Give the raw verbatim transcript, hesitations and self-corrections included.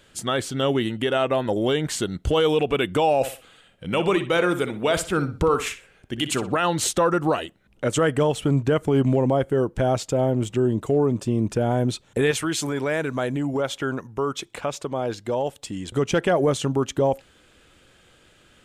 It's nice to know we can get out on the links and play a little bit of golf, and nobody better than Western Birch to get your round started right. That's right. Golf's been definitely one of my favorite pastimes during quarantine times. And it's recently landed my new Western Birch customized golf tees. Go check out Western Birch Golf.